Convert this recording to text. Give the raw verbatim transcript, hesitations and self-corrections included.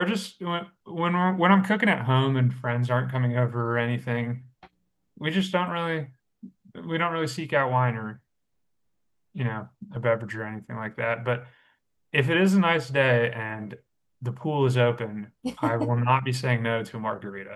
Or just when when we're, when I'm cooking at home and friends aren't coming over or anything, we just don't really we don't really seek out wine or, you know, a beverage or anything like that. But if it is a nice day and the pool is open, I will not be saying no to a margarita.